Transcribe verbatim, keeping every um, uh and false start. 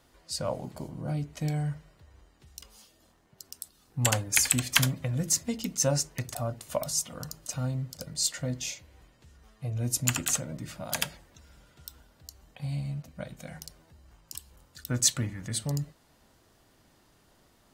So we'll go right there, minus fifteen, and let's make it just a tad faster. Time times stretch, and let's make it seventy-five. And right there. Let's preview this one.